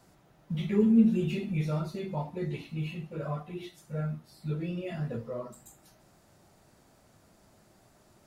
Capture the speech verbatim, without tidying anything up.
The Tolmin region is also a popular destination for artists from Slovenia and abroad.